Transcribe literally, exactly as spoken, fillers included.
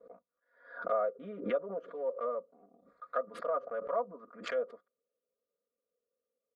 обществом. И я думаю, что как бы страшная правда заключается в